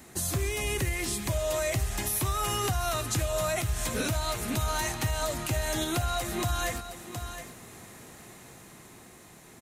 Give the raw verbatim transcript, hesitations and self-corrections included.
Swedish boy, full of joy, love my elk and love my